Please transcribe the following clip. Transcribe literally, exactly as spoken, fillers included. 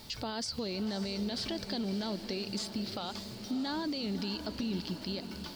ਪਾਸ ਹੋਏ ਨਵੇਂ ਨਫ਼ਰਤ ਕਾਨੂੰਨਾਂ ਉੱਤੇ ਇਸਤੀਫਾ ਨਾ ਦੇਣ ਦੀ ਅਪੀਲ ਕੀਤੀ ਹੈ।